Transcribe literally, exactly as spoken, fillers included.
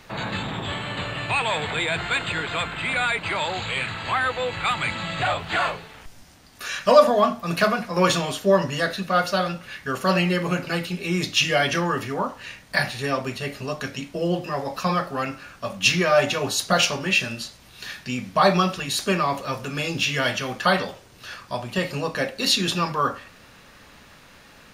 Follow the adventures of G I Joe in Marvel Comics. Go, go! Hello everyone, I'm Kevin, otherwise known as Forum B X two five seven, your friendly neighborhood nineteen eighties G I Joe reviewer. And today I'll be taking a look at the old Marvel comic run of G I Joe Special Missions, the bi-monthly spin-off of the main G I Joe title. I'll be taking a look at issues number